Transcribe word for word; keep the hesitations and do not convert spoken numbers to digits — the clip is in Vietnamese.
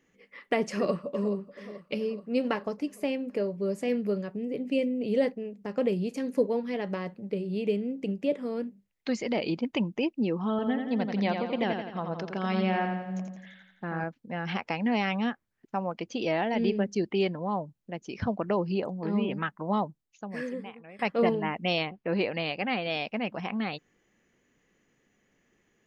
Tài trợ, ừ. Ê, nhưng bà có thích xem kiểu vừa xem vừa ngắm diễn viên, ý là bà có để ý trang phục không hay là bà để ý đến tình tiết hơn? Tôi sẽ để ý đến tình tiết nhiều hơn á, nhưng mà tôi nhớ có cái đợt hồi mà tôi coi à, à, à, Hạ cánh nơi Anh á, xong rồi cái chị ấy là đi qua Ừ. Triều Tiên đúng không, là chị không có đồ hiệu không có gì để Ừ. mặc đúng không, xong rồi trên mạng nó mới vạch trần Ừ. là nè đồ hiệu nè, cái này nè, cái này của hãng này.